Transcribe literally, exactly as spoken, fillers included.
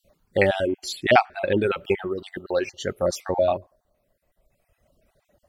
And yeah, that ended up being a really good relationship for us for a while.